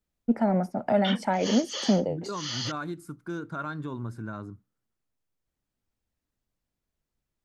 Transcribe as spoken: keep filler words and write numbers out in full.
kanamasından ölen şairimiz kimdir? Biliyorum, Cahit Sıtkı Tarancı olması lazım.